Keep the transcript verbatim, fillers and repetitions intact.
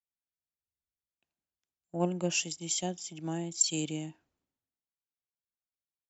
ольга шестьдесят седьмая серия